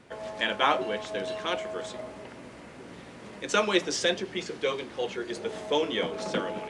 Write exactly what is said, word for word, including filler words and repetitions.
and about which there's a controversy. In some ways, the centerpiece of Dogon culture is the Thonyo ceremony.